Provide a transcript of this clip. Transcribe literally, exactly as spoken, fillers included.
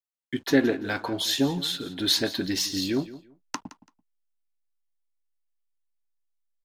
Eut-elle la conscience de cette décision?